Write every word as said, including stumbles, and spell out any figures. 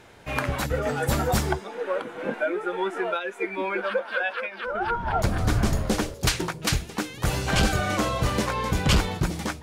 That was the most embarrassing moment of my life.